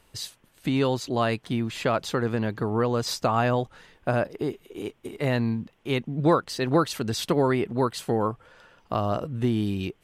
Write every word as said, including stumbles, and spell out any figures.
This feels like you shot sort of in a guerrilla style, uh, it, it, and it works. It works for the story. It works for uh, the